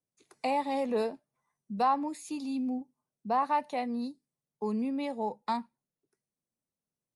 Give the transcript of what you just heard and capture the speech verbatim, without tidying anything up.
R L E Bamusilimu Barakani au numéro un